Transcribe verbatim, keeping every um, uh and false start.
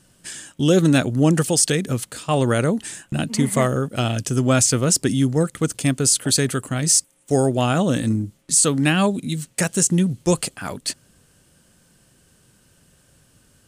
live in that wonderful state of Colorado, not too far uh, to the west of us, but you worked with Campus Crusade for Christ for a while, and so now you've got this new book out.